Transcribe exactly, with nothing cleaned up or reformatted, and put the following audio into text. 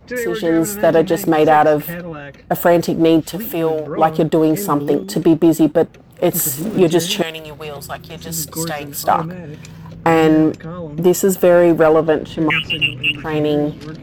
Decisions that are just made out of a frantic need to feel like you're doing something, to be busy, but it's you're just churning your wheels, like you're just staying stuck. And this is very relevant to my training